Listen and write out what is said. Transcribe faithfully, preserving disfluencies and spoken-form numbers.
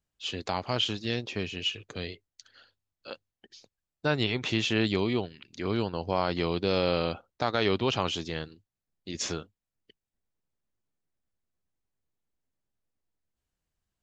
是打发时间，确实是可以。呃，那您平时游泳游泳的话，游的大概游多长时间一次？